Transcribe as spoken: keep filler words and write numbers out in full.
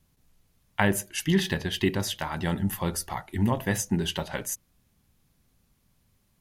Als Spielstätte steht das Stadion im Volkspark im Nordwesten des Stadtteils.